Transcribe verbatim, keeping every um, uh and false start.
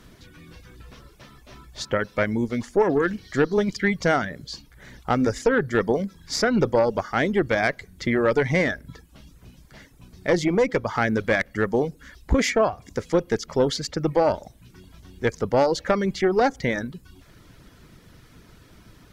Start by moving forward, dribbling three times. On the third dribble, send the ball behind your back to your other hand. As you make a behind-the-back dribble, push off the foot that's closest to the ball. If the ball is coming to your left hand,